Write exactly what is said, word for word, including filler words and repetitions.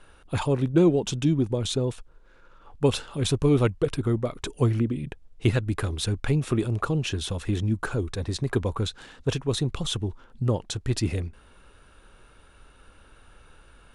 I hardly know what to do with myself, but I suppose I'd better go back to Oileymead." He had become so painfully unconscious of his new coat and his knickerbockers that it was impossible not to pity him.